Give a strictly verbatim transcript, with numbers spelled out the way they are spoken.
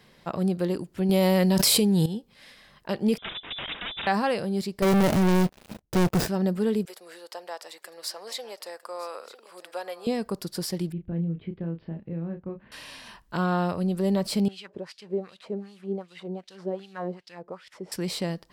A oni byli úplně nadšení. A někteří ráhali, oni říkali mi, to jako se vám nebude líbit, můžu to tam dát. A říkám, no samozřejmě, to jako hudba není jako to, co se líbí paní učitelce. Jo? Jako, a oni byli nadšení, že prostě vím, o čem mluví, nebo že mě to zajímá, že to jako chci slyšet.